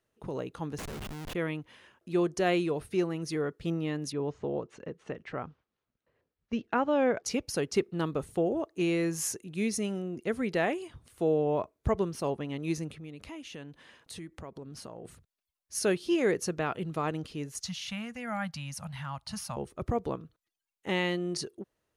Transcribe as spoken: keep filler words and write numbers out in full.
equally conversation, sharing your day, your feelings, your opinions, your thoughts, et cetera. The other tip, so tip number four, is using every day for problem solving and using communication to problem solve. So here it's about inviting kids to share their ideas on how to solve a problem. And